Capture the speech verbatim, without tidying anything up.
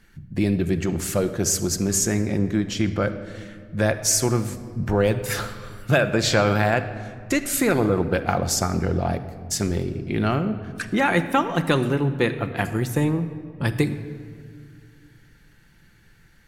the individual focus was missing in Gucci, but that sort of breadth that the show had did feel a little bit Alessandro-like to me, you know? Yeah, it felt like a little bit of everything. I think